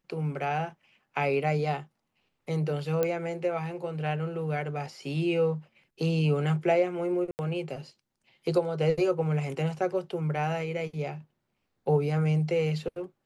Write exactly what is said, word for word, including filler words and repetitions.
acostumbrada a ir allá. Entonces obviamente vas a encontrar un lugar vacío y unas playas muy, muy bonitas. Y como te digo, como la gente no está acostumbrada a ir allá, obviamente eso